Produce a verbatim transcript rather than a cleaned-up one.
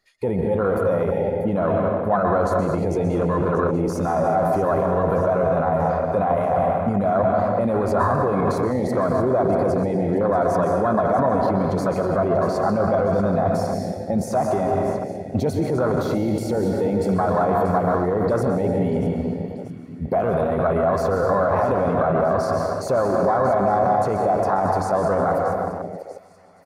getting bitter if they, you know, want to roast me because they need a little bit of release, and I, I feel like I'm a little bit better than I than I am, you know. And it was a humbling experience going through that, because it made me realize, like, one, like I'm only human just like everybody else. I'm no better than the next. And second, just because I've achieved certain things in my life and my career doesn't make me better than anybody else or, or ahead of anybody else. So why would I not take that time to celebrate my